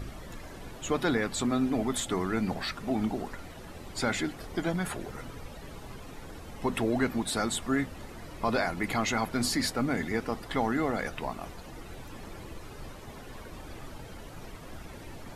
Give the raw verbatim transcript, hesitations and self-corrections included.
Så att det lät som en något större norsk bondgård. Särskilt det där med fåren. På tåget mot Salisbury hade Albie kanske haft en sista möjlighet att klargöra ett och annat.